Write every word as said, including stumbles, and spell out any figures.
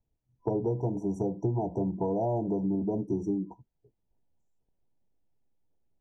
vuelve con su séptima temporada en dos mil veinticinco.